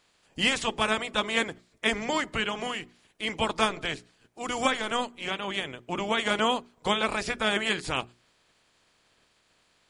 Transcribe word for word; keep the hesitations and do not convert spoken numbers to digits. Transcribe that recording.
Y eso para mí también es muy, pero muy importante. Uruguay ganó y ganó bien. Uruguay ganó con la receta de Bielsa.